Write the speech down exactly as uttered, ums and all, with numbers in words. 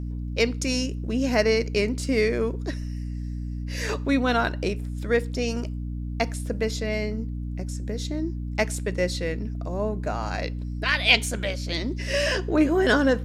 empty, we headed into, we went on a thrifting exhibition, exhibition, expedition. Oh God, not exhibition. We went on a